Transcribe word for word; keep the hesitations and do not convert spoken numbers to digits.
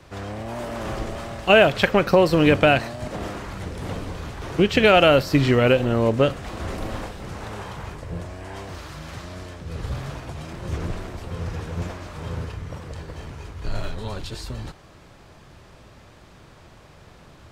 Oh yeah, check my clothes when we get back. We check out uh, C G Reddit in a little bit. Uh, watch this one.